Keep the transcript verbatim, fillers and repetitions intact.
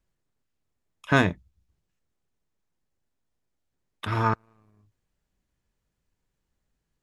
はい。あ